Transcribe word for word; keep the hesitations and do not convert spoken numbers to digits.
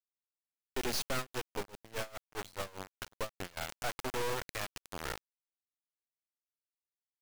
It is found in Bolivia, Brazil, Colombia, Ecuador, and Peru.